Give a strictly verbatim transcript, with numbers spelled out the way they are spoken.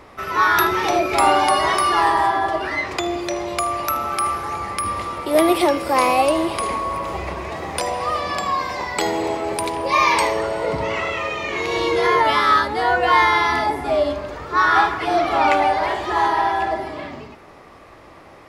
You wanna come play? Around the rosy, hopping for